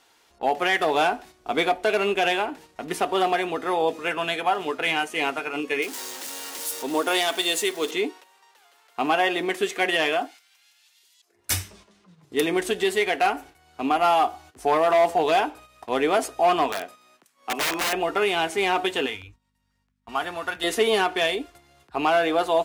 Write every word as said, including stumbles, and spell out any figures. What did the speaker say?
Operate होगा। अभी कब तक रन करेगा, अभी सपोज हमारी मोटर ऑपरेट होने के बाद मोटर यहाँ से यहाँ तक रन करी, वो मोटर यहाँ पे जैसे ही पहुंची हमारा ये लिमिट स्विच कट जाएगा। ये लिमिट स्विच जैसे ही कटा हमारा फॉरवर्ड ऑफ हो गया और रिवर्स ऑन हो गया। अब हमारी मोटर यहाँ से यहाँ पे चलेगी। हमारी मोटर जैसे ही यहाँ पे आई हमारा रिवर्स ऑफ